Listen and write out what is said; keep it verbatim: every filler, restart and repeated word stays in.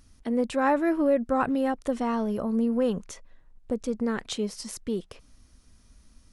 and the driver who had brought me up the valley only winked, but did not choose to speak.